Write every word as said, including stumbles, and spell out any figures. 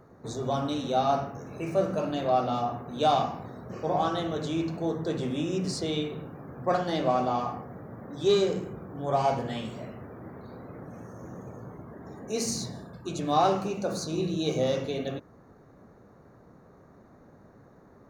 ज़ुबानी याद हिफ़्ज़ करने वाला या कुरान मजीद को तजवीद से पढ़ने वाला, ये मुराद नहीं है। इस इजमाल की तफसील ये है कि नबी